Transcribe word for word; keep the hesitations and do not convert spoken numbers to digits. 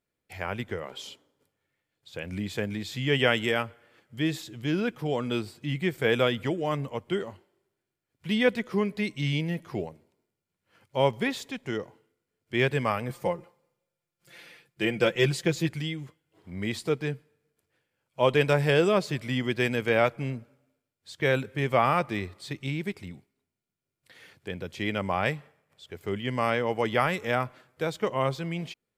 herliggøres. Sandelig, sandelig siger jeg jer, hvis hvedekornet ikke falder i jorden og dør, bliver det kun det ene korn. Og hvis det dør, bærer det mange fold. Den, der elsker sit liv, mister det, og den, der hader sit liv i denne verden, skal bevare det til evigt liv. Den, der tjener mig, skal følge mig, og hvor jeg er, der skal også min